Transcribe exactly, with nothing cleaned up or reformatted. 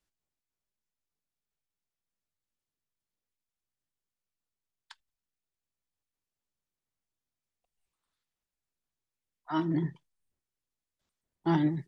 Aynen. Aynen.